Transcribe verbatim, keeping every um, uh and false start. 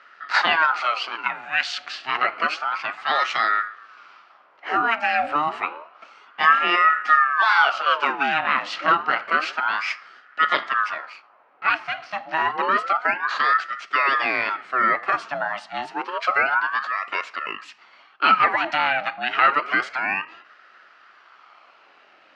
Scientists and the risks that a business are facing. Who are they involving? And who are the realities help their customers protect themselves? I think that the, the most important search that's going on for our customers is with each of our individual customers. And every day that we have a customer,